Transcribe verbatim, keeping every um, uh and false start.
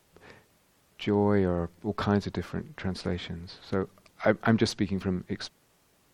joy, or all kinds of different translations. So I, I'm just speaking from experience.